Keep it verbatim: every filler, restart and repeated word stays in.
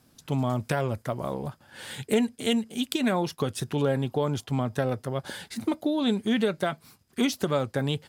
onnistumaan tällä tavalla. En, en ikinä usko, että se tulee niin kuin onnistumaan tällä tavalla. Sitten mä kuulin yhdeltä ystävältäni,